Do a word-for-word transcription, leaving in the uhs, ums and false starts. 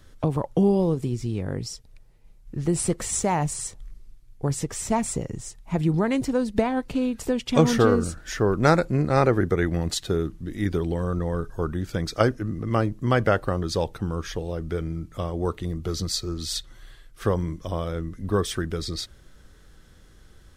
over all of these years, the success or successes? Have you run into those barricades, those challenges? Oh, sure, sure. Not not everybody wants to either learn or, or do things. I my my background is all commercial. I've been uh, working in businesses from uh, grocery business.